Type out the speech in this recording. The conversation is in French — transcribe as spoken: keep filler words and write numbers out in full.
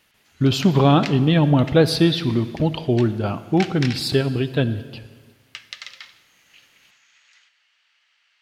Le souverain est néanmoins placé sous le contrôle d'un haut-commissaire britannique.